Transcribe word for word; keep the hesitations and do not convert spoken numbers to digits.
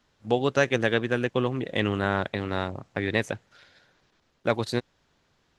Bogotá, que es la capital de Colombia, en una, en una avioneta. La cuestión